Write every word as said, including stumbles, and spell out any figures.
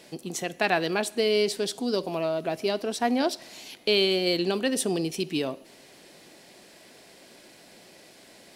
insertar, además de su escudo, como lo, lo hacía otros años, eh, el nombre de su municipio.